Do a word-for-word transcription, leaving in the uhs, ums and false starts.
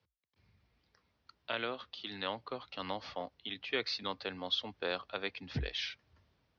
Alors qu'il n'est encore qu'un enfant, il tue accidentellement son père avec une flèche.